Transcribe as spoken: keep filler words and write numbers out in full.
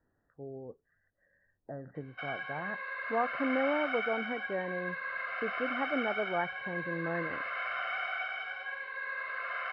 sports and things like that. While Camilla was on her journey, she did have another life-changing moment.